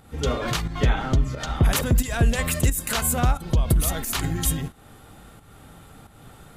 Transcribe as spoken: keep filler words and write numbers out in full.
Also Dialekt ist krasser. Du sagst easy.